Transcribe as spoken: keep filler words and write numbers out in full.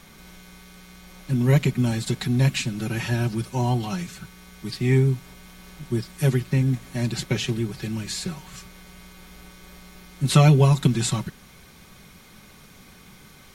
and recognize the connection that I have with all life, with you, with everything, and especially within myself. And so I welcome this opportunity.